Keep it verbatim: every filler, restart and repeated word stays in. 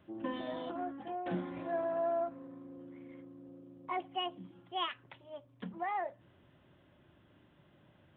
Okay, yeah, whoa.